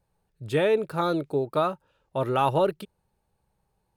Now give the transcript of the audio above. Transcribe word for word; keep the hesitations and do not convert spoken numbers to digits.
Zain Khan Coca, और लाहौर की